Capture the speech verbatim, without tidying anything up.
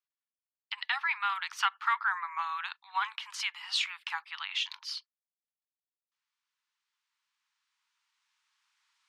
In every mode except Programmer mode, one can see the history of calculations.